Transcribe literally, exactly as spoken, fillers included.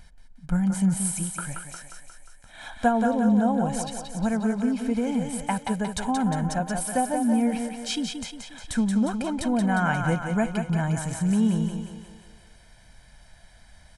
burns in secret. Thou little knowest what a relief it is after the torment of a seven-year cheat to look into an eye that recognizes me.